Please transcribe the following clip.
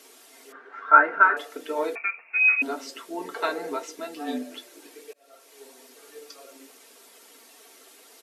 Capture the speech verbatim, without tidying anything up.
Freiheit bedeutet, das tun kann, was man liebt.